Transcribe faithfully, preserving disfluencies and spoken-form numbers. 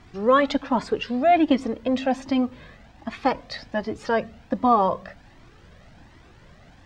right across, which really gives an interesting effect that it's like the bark